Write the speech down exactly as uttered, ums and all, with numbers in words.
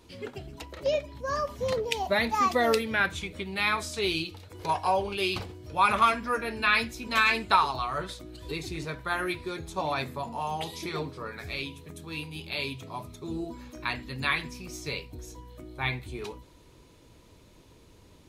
You've broken it. Thank Daddy. you very much. You can now see for only one hundred ninety-nine dollars, this is a very good toy for all children aged between the age of two and ninety-six. Thank you.